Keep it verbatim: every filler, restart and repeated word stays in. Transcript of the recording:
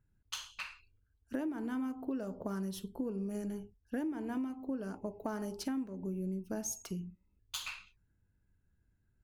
Rema Namakula okwano i cukul mene? Rema Namakula okwano i Kyambogo University.